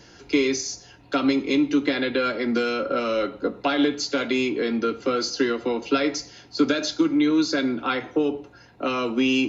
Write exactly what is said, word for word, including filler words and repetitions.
case coming into Canada in the uh, pilot study in the first three or four flights. So that's good news, and I hope uh, we